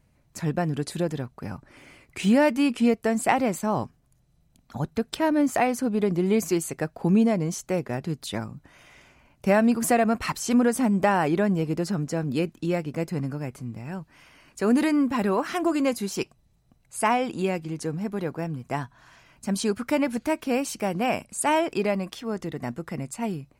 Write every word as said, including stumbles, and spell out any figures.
절반으로 줄어들었고요. 귀하디 귀했던 쌀에서 어떻게 하면 쌀 소비를 늘릴 수 있을까 고민하는 시대가 됐죠. 대한민국 사람은 밥심으로 산다 이런 얘기도 점점 옛 이야기가 되는 것 같은데요. 자, 오늘은 바로 한국인의 주식, 쌀 이야기를 좀 해보려고 합니다. 잠시 후 북한을 부탁해 시간에 쌀이라는 키워드로 남북한의 차이